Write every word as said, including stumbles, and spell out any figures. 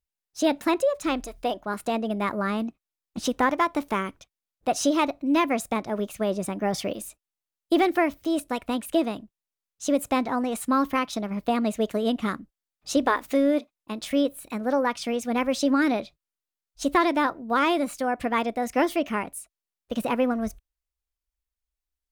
She had plenty of time to think while standing in that line, and she thought about the fact that she had never spent a week's wages on groceries. Even for a feast like Thanksgiving, she would spend only a small fraction of her family's weekly income. She bought food and treats and little luxuries whenever she wanted. She thought about why the store provided those grocery carts, because everyone was